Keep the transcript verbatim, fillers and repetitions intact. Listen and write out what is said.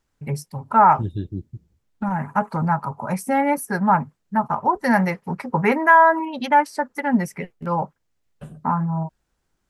ですとか、はい。あと、なんかこう、エスエヌエス、まあ、なんか大手なんで、こう結構ベンダーにいらっしゃってるんですけど、あの、